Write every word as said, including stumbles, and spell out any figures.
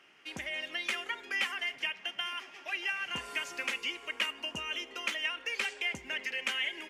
ਜੱਟ ਦਾ ਓ ਯਾਰਾ custom jeep ਡੱਬ ਵਾਲੀ ਤੋਂ ਲਿਆਂਦੀ ਲੱਗੇ ਨਜ਼ਰ ਨਾ ਇਹਨੂੰ